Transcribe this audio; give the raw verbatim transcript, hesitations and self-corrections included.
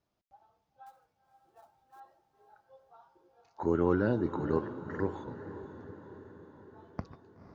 Corola de color rojo.